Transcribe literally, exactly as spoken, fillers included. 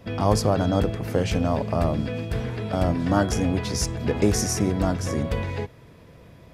I also had another professional um, um, magazine, which is the A C C A magazine.